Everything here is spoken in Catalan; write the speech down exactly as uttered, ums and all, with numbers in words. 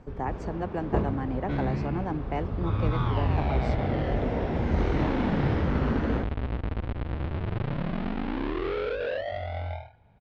S'han de plantar de manera que la zona d'empelt no quedi coberta pel sol.